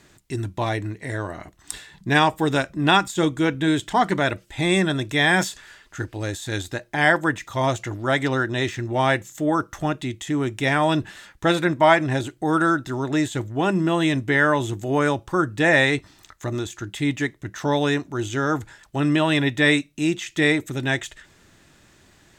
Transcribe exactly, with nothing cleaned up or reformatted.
in the Biden era. Now, for the not-so-good news, talk about a pain in the gas. triple A says the average cost of regular nationwide, four dollars and twenty-two cents a gallon. President Biden has ordered the release of one million barrels of oil per day from the Strategic Petroleum Reserve, one million a day each day for the next